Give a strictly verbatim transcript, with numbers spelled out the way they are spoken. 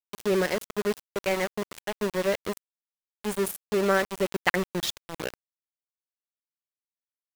Thema ist, worüber ich gerne sprechen würde, ist dieses Thema, dieser Gedankenstrudel.